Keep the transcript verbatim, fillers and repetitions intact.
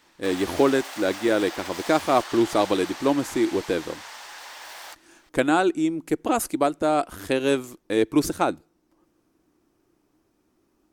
יכולת להגיע לככה וככה, פלוס ארבע לדיפלומסי, whatever. כנ"ל אם כפרס קיבלת חרב פלוס אחד.